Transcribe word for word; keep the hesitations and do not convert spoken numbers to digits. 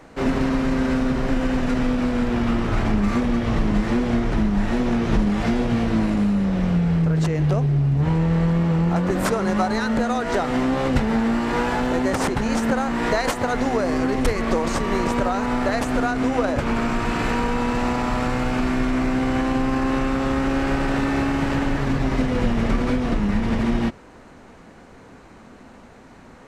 trecento, attenzione, variante Roggia, ed è sinistra, destra due, ripeto, sinistra, destra due.